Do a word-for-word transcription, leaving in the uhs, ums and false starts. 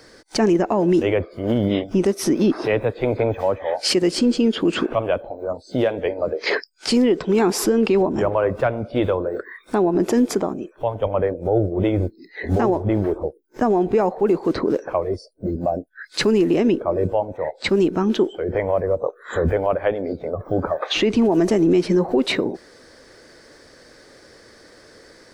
將你的奧秘、你嘅旨意、你的旨意寫得清清楚楚，寫得清清楚楚。今日同樣施恩俾我哋，今日同樣施恩給我們，讓我哋真知道你，讓我們真知道你，幫助我哋唔好糊裡唔好糊裡糊塗，讓我們不要糊裡糊塗的。求你憐憫，求你憐憫，求你幫助，求你幫助。垂聽我哋嘅道，垂聽我哋喺你面前嘅呼求，垂聽我們在你面前的呼求。